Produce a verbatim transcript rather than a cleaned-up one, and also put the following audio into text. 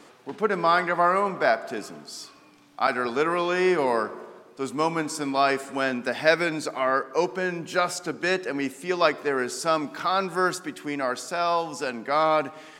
we're put in mind of our own baptisms, either literally or those moments in life when the heavens are open just a bit and we feel like there is some converse between ourselves and God.